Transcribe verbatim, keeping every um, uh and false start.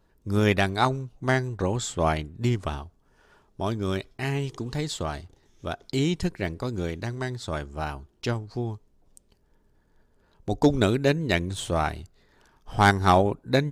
Người đàn ông mang rổ xoài đi vào. Mọi người ai cũng thấy xoài và ý thức rằng có người đang mang xoài vào cho vua. Một cung nữ đến nhận xoài. Hoàng hậu đến